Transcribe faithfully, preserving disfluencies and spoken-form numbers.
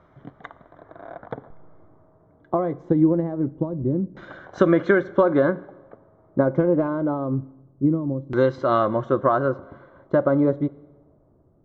Alright, so you want to have it plugged in. So make sure it's plugged in. Now turn it on. Um, you know most of this, uh, most of the process. Tap on U S B.